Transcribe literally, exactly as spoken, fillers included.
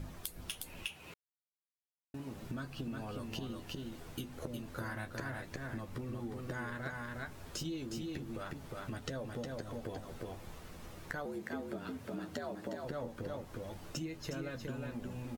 Makimoloki ikunkarata mapulu tara tie pipa mateo po kawi pipa mateo po tie chala dung